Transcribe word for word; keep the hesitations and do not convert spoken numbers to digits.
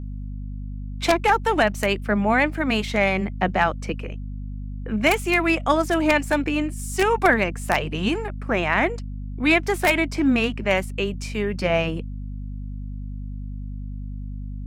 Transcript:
Check out the website for more information about ticketing. This year, we also have something super exciting planned. We have decided to make this a two-day